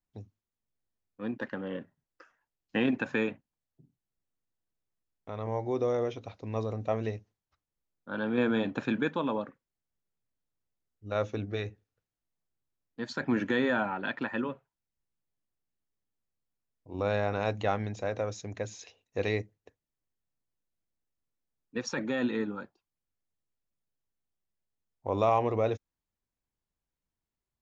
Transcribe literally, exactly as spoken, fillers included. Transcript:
وانت كمان. ايه انت فين؟ انا موجود اهو يا باشا، تحت النظر. انت عامل ايه؟ انا مية مية. انت في البيت ولا بره؟ لا، في البيت. نفسك مش جاية على اكلة حلوة؟ والله انا قاعد جعان من ساعتها بس مكسل. يا ريت. نفسك جاية لايه دلوقتي؟ والله يا عمرو بقالي